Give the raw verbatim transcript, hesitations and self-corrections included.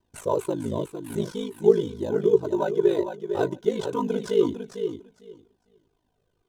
ಸಾಸಲ್ಲಿ ಸಿಹಿ ಹುಳಿ ಎರಡೂ ಹದವಾಗಿವೆ, ಅದಕ್ಕೆ ಇಷ್ಟೊಂದು ರುಚಿ.